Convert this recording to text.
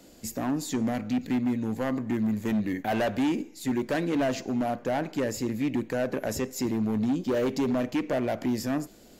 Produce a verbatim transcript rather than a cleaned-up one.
Ce mardi premier novembre deux mille vingt-deux. À l'abbé, sur le camp El Hadj Oumar Tall qui a servi de cadre à cette cérémonie qui a été marquée par la présence